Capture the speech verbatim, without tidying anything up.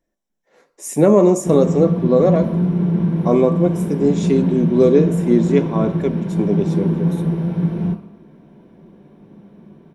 Sinemanın sanatını kullanarak anlatmak istediğin şeyi, duyguları seyirciye harika bir biçimde geçirebiliyorsun.